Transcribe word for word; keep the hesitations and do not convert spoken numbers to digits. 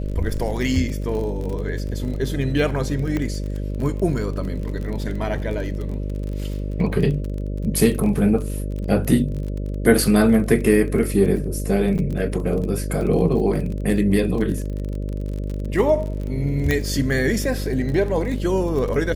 porque es todo gris, todo es, es, un, es un invierno así muy gris, muy húmedo también, porque tenemos el mar acá al ladito, ¿no? Ok, sí, comprendo. ¿A ti personalmente qué prefieres, estar en la época donde hace calor o en el invierno gris? Yo, me, si me dices el invierno gris, yo ahorita